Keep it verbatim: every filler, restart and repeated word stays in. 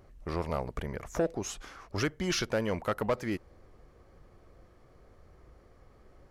журнал, например, «Фокус», уже пишет о нем как об ответе.